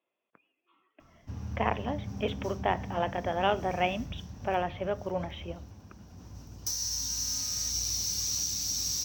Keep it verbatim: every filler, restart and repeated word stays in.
Carles és portat a la catedral de Reims per a la seva coronació.